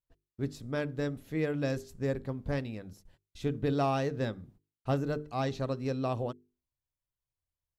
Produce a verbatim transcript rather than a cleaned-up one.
which made them fear lest their companions should belie them. Hazrat Aisha radiallahu anha